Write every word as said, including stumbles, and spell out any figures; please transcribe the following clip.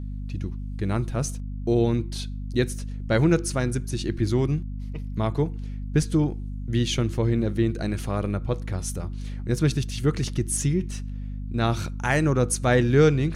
die du genannt hast. Und jetzt bei hundertzweiundsiebzig Episoden, Marco, bist du, wie ich schon vorhin erwähnt, ein erfahrener Podcaster. Und jetzt möchte ich dich wirklich gezielt nach ein oder zwei Learnings